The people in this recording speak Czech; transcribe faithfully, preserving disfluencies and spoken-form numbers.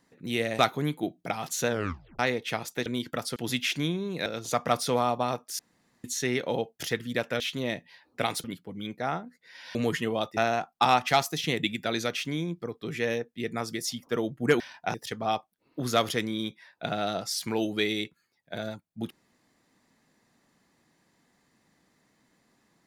je v zákoníku práce a je částečných pracovní, zapracovávat si o předvídatelně transparentních podmínkách, umožňovat a částečně je digitalizační, protože jedna z věcí, kterou bude je třeba uzavření uh, smlouvy uh, buď